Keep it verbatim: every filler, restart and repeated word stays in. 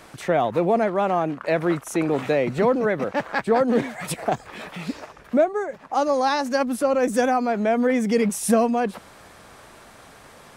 trail, the one I run on every single day, Jordan River. Jordan River Trail. Remember on the last episode I said how my memory is getting so much